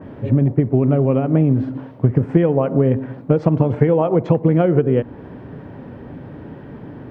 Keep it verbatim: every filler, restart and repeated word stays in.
Many people will know what that means. We can feel like we're, sometimes feel like we're toppling over the edge.